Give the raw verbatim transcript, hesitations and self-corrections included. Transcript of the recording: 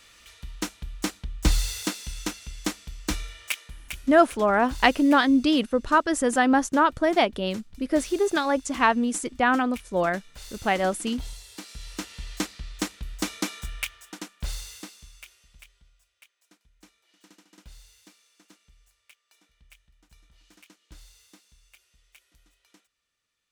No, Flora, I cannot indeed, for Papa says I must not play that game, because he does not like to have me sit down on the floor, replied Elsie.